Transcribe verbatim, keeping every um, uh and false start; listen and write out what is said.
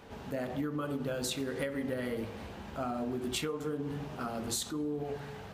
that your money does here every day uh, with the children, uh, the school,